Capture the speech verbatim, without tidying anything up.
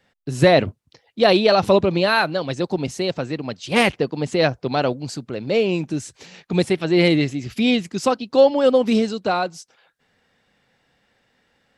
Zero. E aí ela falou para mim, ah, não, mas eu comecei a fazer uma dieta, eu comecei a tomar alguns suplementos, comecei a fazer exercício físico, só que como eu não vi resultados,